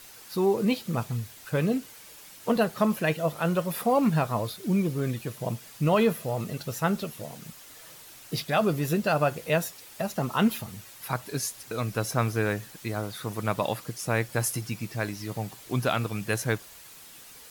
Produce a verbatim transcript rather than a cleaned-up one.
so nicht machen können. Und dann kommen vielleicht auch andere Formen heraus, ungewöhnliche Formen, neue Formen, interessante Formen. Ich glaube, wir sind da aber erst, erst am Anfang. Fakt ist, und das haben Sie ja schon wunderbar aufgezeigt, dass die Digitalisierung unter anderem deshalb